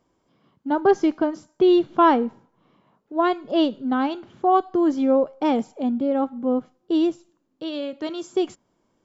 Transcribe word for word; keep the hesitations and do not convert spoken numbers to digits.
number sequence T five one eight nine four two zero S and date of birth is twenty six